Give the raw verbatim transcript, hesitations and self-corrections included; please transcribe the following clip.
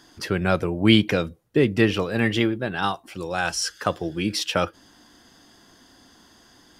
to another week of Big Digital Energy. We've been out for the last couple weeks, Chuck.